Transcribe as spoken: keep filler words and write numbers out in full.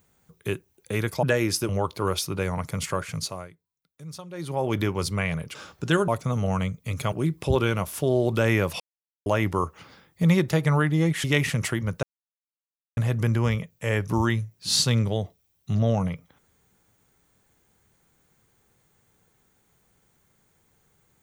at eight o'clock days that work the rest of the day on a construction site. And some days all we did was manage. But they were locked in the morning, and come, we pulled in a full day of labor, and he had taken radiation treatment that and had been doing every single morning.